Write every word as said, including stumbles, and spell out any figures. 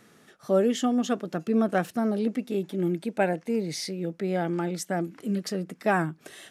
Χωρίς όμως από τα ποίηματα αυτά να λείπει και η κοινωνική παρατήρηση, η οποία μάλιστα είναι εξαιρετικά